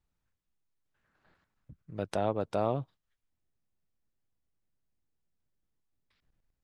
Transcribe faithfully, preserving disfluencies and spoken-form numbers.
बताओ बताओ।